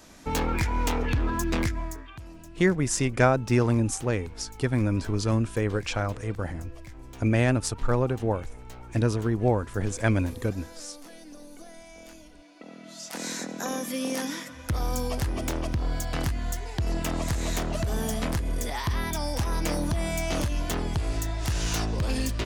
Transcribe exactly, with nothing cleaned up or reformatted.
Here we see God dealing in slaves, giving them to his own favorite child Abraham, a man of superlative worth, and as a reward for his eminent goodness.